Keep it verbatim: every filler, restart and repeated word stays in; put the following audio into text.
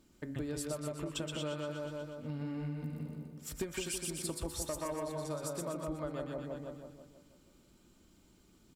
jakby jest dla mnie kluczem, że mm, w tym wszystkim, co powstawało związane z tym albumem, jak